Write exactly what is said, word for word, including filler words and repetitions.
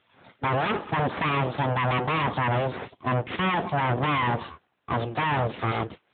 They left themselves in the laboratories and closed their wells as Bose had.